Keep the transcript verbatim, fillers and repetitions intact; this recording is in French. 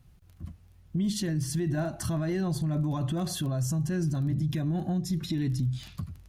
Michel Sveda travaillait dans son laboratoire sur la synthèse d'un médicament antipyrétique.